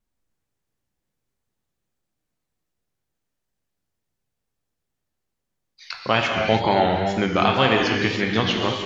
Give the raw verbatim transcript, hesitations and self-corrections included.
Ouais, je comprends quand. Mais bah, avant, il y avait des trucs que j'aimais bien, tu vois.